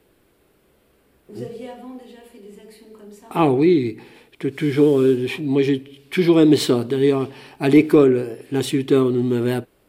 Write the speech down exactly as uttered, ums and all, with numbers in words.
Vous aviez avant déjà fait des actions comme ça? Ah oui, toujours, moi j'ai toujours aimé ça. D'ailleurs, à l'école, l'instituteur nous m'avait